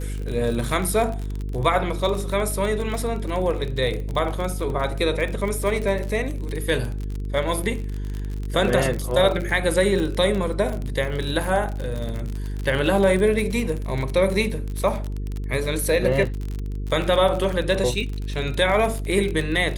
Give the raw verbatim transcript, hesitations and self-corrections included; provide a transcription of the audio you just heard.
لخمسة، وبعد ما تخلص الخمس ثواني دول مثلا تنور للداية، وبعد ما خمس وبعد كده تعد خمس ثواني تاني وتقفلها. فاهم قصدي؟ فانت عشان تستخدم حاجه زي التايمر ده بتعمل لها آه تعمل لها لايبراري جديده او مكتبه جديده، صح؟ عايز انا لسه قايل لك كده. فانت بقى بتروح للداتا شيت عشان تعرف ايه البنات